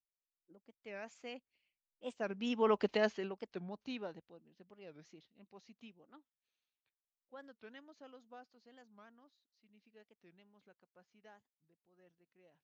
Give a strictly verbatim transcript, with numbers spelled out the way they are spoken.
lo que te hace estar vivo, lo que te hace, lo que te motiva, de poder, se podría decir, en positivo, ¿no? Cuando tenemos a los bastos en las manos, significa que tenemos la capacidad de poder de crear.